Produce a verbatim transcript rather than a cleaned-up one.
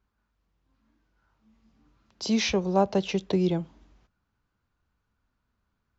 тише влад а четыре